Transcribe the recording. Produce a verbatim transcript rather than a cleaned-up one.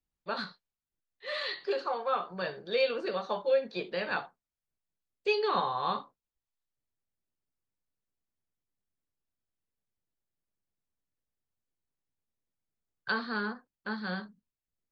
ว่าคือเขาแบบเหมือนลี่รู้สึกว่าเขาพูดอังกฤษได้แบบจริงเหรออ่าฮะอ่าฮะ